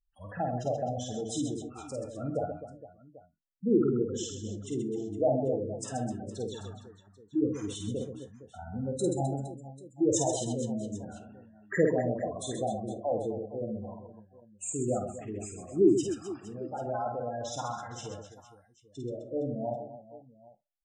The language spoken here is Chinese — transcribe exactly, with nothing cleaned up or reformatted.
我看一下当时的记录啊，在短短六个月的时间，就有五万多人参与了这场乐谱行动啊。那么这场猎杀行动呢，客观的导致让这个澳洲的动物数量可以说锐减啊，因为大家都来杀，而且这个恶魔